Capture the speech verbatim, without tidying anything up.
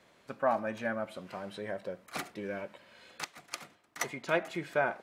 It's a problem. They jam up sometimes, so you have to do that. If you type too fast,